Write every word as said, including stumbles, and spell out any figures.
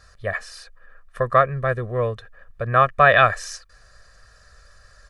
Yes, forgotten by the world, but not by us.